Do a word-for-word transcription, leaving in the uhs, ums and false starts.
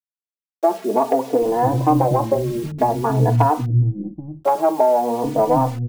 ก็ถือว่าโอเคนะถ้ามองว่าเป็นแบรนด์ใหม่นะครับแล้วถ้ามองแบบว่า